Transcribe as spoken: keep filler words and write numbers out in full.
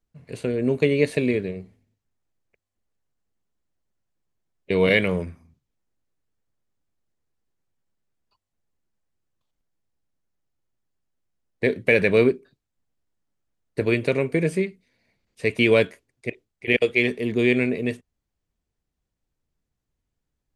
Eso nunca llegué a ser libre. Qué bueno. Te- Espera, ¿te puedo, te puedo interrumpir así? Sé que igual cre- creo que el gobierno en, en